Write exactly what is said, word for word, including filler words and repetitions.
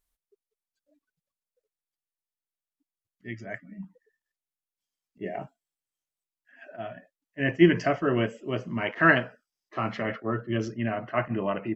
Exactly. Yeah. Uh, and it's even tougher with, with my current contract work because, you know, I'm talking to a lot of people